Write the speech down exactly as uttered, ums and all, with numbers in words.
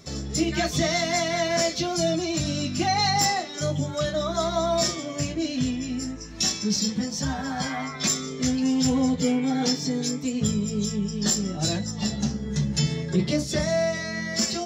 ¿Y qué has hecho de mí? Que no puedo vivir sin pensar un minuto más en ti. ¿Y qué has hecho